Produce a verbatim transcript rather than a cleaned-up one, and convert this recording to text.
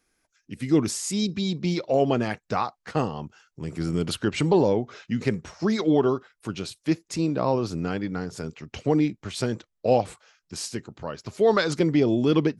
If you go to C B B almanac dot com, link is in the description below, you can pre-order for just fifteen dollars and ninety-nine cents or twenty percent off the sticker price. The format is going to be a little bit